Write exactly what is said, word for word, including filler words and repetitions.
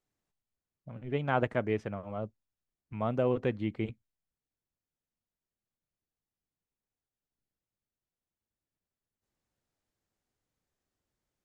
Não me vem nada à cabeça, não. Mas manda outra dica aí.